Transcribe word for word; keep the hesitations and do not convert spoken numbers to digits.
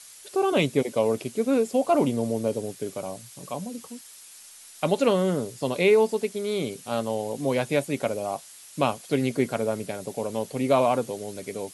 太らないっていうよりかは、俺結局総カロリーの問題と思ってるから、なんかあんまりかん、あ、もちろん、その栄養素的に、あの、もう痩せやすい体、まあ、太りにくい体みたいなところのトリガーはあると思うんだけど、